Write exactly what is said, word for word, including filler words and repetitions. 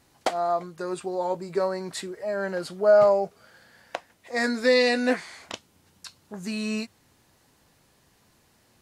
Um, those will all be going to Aaron as well. And then the